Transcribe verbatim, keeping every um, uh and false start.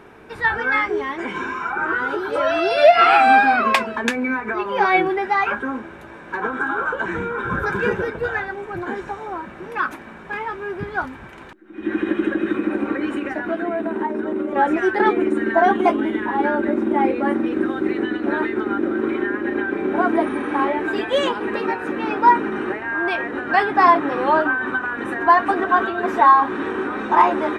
Sabi na yan. Ay, yeah! Anong ginagawa mo? Sige, ayaw mo na tayo. Ano? Sa tiyo-tiyo yun, alam mo ko, nakita ko ah. Yun na, kaya burger yun. Sa panuwa ng island nila. Nakita na, tara vlog din tayo, subscriber. Tara vlog din tayo. Sige, tingnan subscriber. Hindi, bago tayo ngayon. Diba pag dumating na siya, private